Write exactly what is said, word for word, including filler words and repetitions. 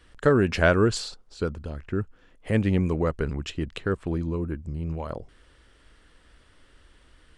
"Courage, Hatteras," said the doctor, handing him the weapon which he had carefully loaded meanwhile.